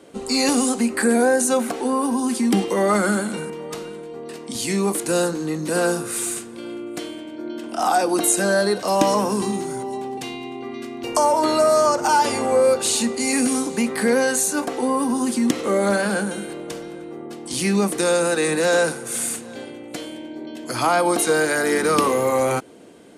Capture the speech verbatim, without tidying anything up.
You, because of who you are, you have done enough. I would tell it all. Oh Lord, I worship you because of who you are. You have done enough. I will tell it all.